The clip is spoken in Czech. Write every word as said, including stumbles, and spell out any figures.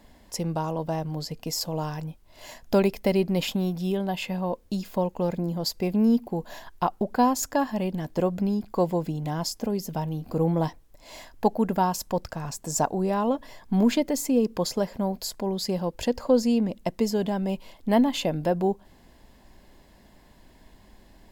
cymbálové muziky Soláň. Tolik tedy dnešní díl našeho i folklorního zpěvníku a ukázka hry na drobný kovový nástroj zvaný grumle. Pokud vás podcast zaujal, můžete si jej poslechnout spolu s jeho předchozími epizodami na našem webu